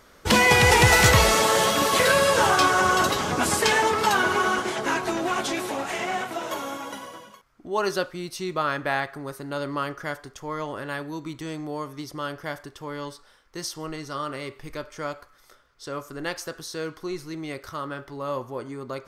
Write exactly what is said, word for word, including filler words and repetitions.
What is up YouTube? I'm back with another Minecraft tutorial, and I will be doing more of these Minecraft tutorials. This one is on a pickup truck. So for the next episode, please leave me a comment below of what you would like